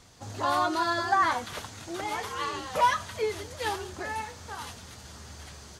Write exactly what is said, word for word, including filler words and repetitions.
Come alive. Let's count to the number.